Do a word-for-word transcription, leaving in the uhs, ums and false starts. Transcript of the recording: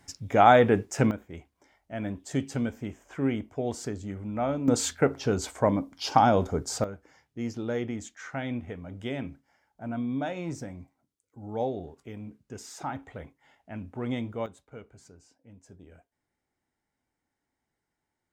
guided Timothy. And in Second Timothy three, Paul says, you've known the scriptures from childhood. So these ladies trained him. Again, an amazing role in discipling and bringing God's purposes into the earth.